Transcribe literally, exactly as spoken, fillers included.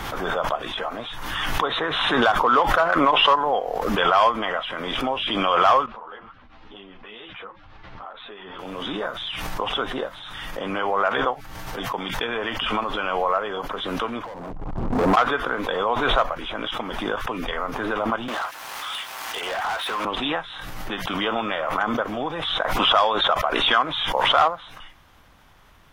desapariciones, pues es la coloca no solo del lado del negacionismo, sino del lado del problema. Y de hecho, hace unos días, dos tres días, en Nuevo Laredo, el Comité de Derechos Humanos de Nuevo Laredo presentó un informe de más de treinta y dos desapariciones cometidas por integrantes de la Marina. Eh, hace unos días detuvieron a Hernán Bermúdez, acusado de desapariciones forzadas.